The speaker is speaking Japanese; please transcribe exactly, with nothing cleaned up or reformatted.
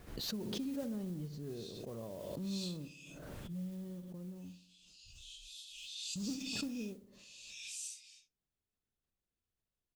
そうキリがないんですから、うんねえこの本当に